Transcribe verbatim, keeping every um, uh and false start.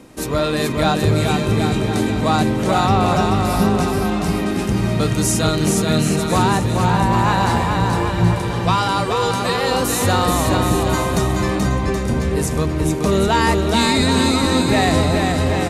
Well, they've got me quite cross, but the sun sends quite wide. While I wrote this song, it's for people like you that